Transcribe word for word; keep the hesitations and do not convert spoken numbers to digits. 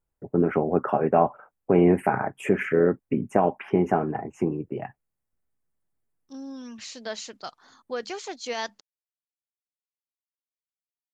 很多时候会考虑到婚姻法确实比较偏向男性一点。嗯，是的，是的，我就是觉